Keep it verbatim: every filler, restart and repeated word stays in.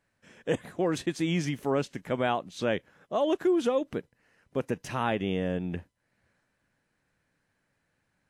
And, of course, it's easy for us to come out and say, oh, look who's open. But the tight end,